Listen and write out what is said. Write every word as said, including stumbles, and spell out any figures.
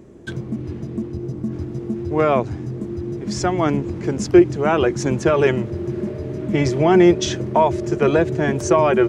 Well, if someone can speak to Alex and tell him he's one inch off to the left-hand side of